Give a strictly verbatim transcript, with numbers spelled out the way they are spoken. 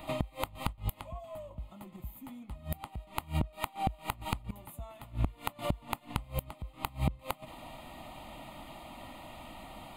I make you feel no sign.